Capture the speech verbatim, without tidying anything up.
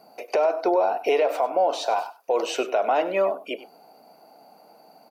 La estatua era famosa por su tamaño y